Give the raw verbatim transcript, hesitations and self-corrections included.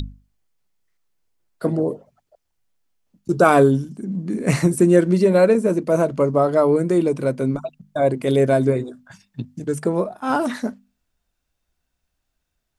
Como total, el señor millonario se hace pasar por vagabundo y lo tratan mal, a ver que él era el dueño. Y no es como, ah,